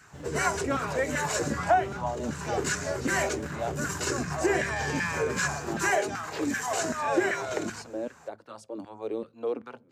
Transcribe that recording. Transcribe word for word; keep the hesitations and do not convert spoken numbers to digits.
Smer, tak to aspoň hovoril Norbert